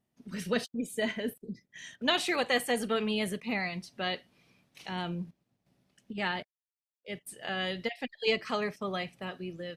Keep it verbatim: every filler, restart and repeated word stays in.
with what she says. I'm not sure what that says about me as a parent, but um, yeah, it's uh, definitely a colorful life that we live.